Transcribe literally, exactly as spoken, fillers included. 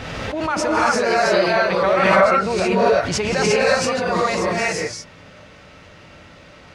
Pumas en la selección, sin duda, y seguirá siendo los próximos meses.